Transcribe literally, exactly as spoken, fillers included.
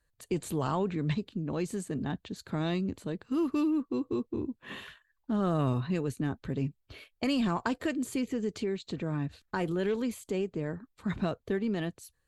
it's loud. You're making noises and not just crying. It's like, hoo, hoo, hoo, hoo, hoo. Oh, it was not pretty. Anyhow, I couldn't see through the tears to drive. I literally stayed there for about thirty minutes